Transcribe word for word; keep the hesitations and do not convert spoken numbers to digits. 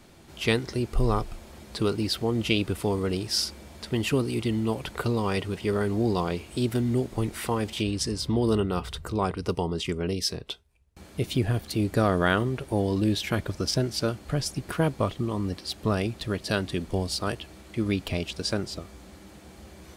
Gently pull up to at least one G before release, to ensure that you do not collide with your own walleye. Even zero point five Gs is more than enough to collide with the bomb as you release it. If you have to go around or lose track of the sensor, press the crab button on the display to return to bore sight to re-cage the sensor.